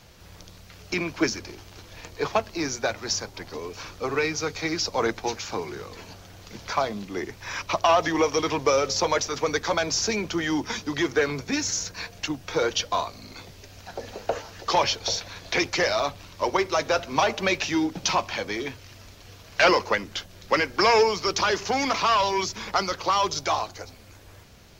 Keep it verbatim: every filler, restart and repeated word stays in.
Inquisitive. What is that receptacle? A razor case or a portfolio? Kindly. Ah, do you love the little birds so much that when they come and sing to you, you give them this to perch on? Cautious. Take care. A weight like that might make you top-heavy. Eloquent. When it blows, the typhoon howls and the clouds darken.